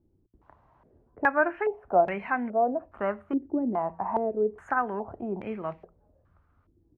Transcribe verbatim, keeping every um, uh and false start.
Cafodd y rheithgor ei hanfon adref ddydd Gwener oherwydd salwch un aelod.